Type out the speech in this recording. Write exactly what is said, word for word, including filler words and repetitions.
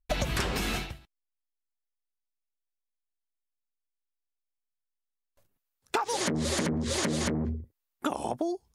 Gobble?